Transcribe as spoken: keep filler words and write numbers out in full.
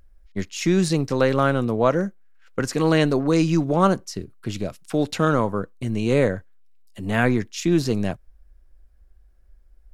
You're choosing to lay line on the water, but it's going to land the way you want it to because you got full turnover in the air. And now you're choosing that.